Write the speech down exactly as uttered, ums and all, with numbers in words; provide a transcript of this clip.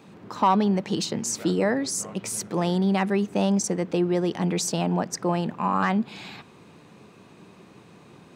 calming the patient's fears, explaining everything so that they really understand what's going on.